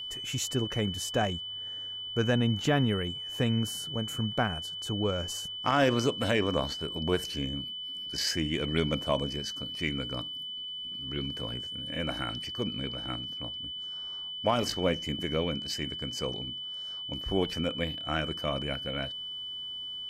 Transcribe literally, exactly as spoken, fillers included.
she still came to stay. But then in January, things went from bad to worse. I was up the Hayward Hospital with Jean to see a rheumatologist, because Jean had got rheumatoid in her hand. She couldn't move her hand properly. Whilst waiting to go in to see the consultant, unfortunately, I had a cardiac arrest.